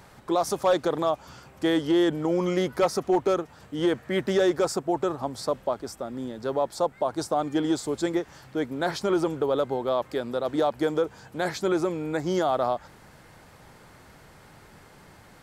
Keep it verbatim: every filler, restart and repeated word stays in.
Classify करना कि ये नून लीग का सपोर्टर, ये पीटीआई का सपोर्टर, हम सब पाकिस्तानी हैं। जब आप सब पाकिस्तान के लिए सोचेंगे तो एक नेशनलिज्म डेवलप होगा आपके अंदर। अभी आपके अंदर नेशनलिज्म नहीं आ रहा।